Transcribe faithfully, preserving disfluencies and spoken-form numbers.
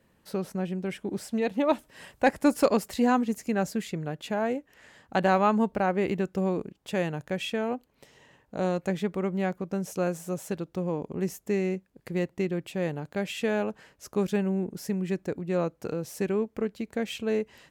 co snažím trošku usměrňovat, tak to, co ostříhám, vždycky nasuším na čaj a dávám ho právě i do toho čaje na kašel. E, takže podobně jako ten sléz, zase do toho listy, květy do čaje na kašel. Z kořenů si můžete udělat sirup proti kašli,